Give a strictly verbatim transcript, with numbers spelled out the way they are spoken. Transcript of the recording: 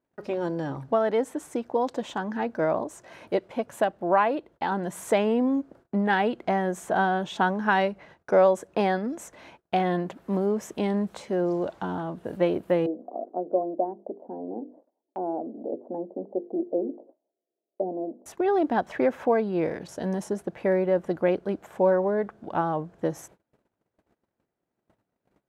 working on now? Well, it is the sequel to Shanghai Girls. It picks up right on the same night as uh, Shanghai Girls ends and moves into, uh, they, they are going back to China. Um, it's nineteen fifty-eight. And it's really about three or four years, and this is the period of the Great Leap Forward, uh, this